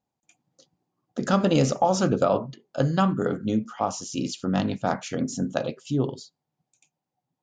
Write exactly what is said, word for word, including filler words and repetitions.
The company has also developed a number of new processes for manufacturing synthetic fuels.